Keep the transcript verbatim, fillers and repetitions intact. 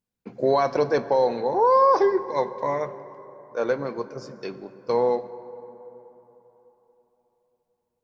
Cuatro te pongo. Ay, papá. Dale me gusta si te gustó.